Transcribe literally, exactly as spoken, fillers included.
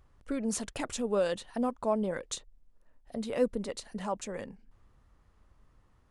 Prudence had kept her word and not gone near it, and he opened it and helped her in.